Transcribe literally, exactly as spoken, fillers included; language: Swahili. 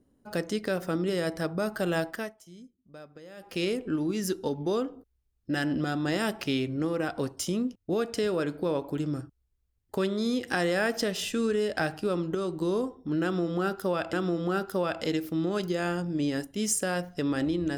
katika familia ya tabaka la kati, baba yake Louis Obol na mama yake Nora Oting wote walikuwa wakulima. Konyi aliacha shule akiwa mdogo mnamo mwaka wa mnamo mwaka wa elfu moja mia tisa themanini na